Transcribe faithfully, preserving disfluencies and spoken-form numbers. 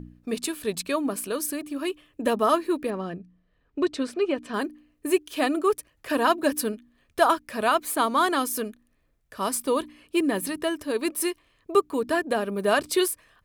مےٚ چھ فرٛجہ كیو مسلو سۭتۍ یہوے دباو ہیُو پیوان۔ بہٕ چھس نہٕ یژھان ز کھٮ۪ن گوٚژھ خراب گژھن تہٕ اکھ خراب سامان آسن، خاص طور یہ نظر تل تھٲوتھ ز بہٕ کوتاہ دارمدار چھس۔